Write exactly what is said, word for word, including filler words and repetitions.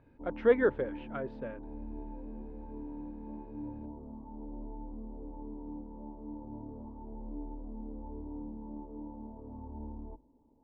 A triggerfish, I said.